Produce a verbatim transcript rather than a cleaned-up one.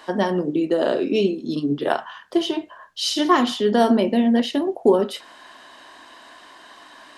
他在努力的运营着，但是实打实的每个人的生活